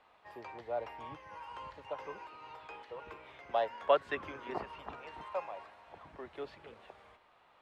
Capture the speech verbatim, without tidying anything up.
esse lugar aqui, esses cachorros sim. Então, mas pode ser que um dia esse sítio nem exista mais. Porque é o seguinte,